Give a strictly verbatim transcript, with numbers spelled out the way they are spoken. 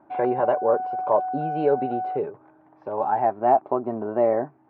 show you how that works. It's called Easy O B D two. So I have that plugged into there.